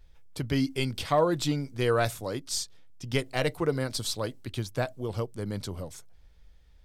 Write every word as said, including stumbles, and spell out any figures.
to be encouraging their athletes to get adequate amounts of sleep because that will help their mental health.